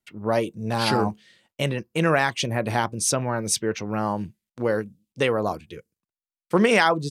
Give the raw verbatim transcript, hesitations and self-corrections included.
right now. Sure. And an interaction had to happen somewhere in the spiritual realm where they were allowed to do it. For me, I would just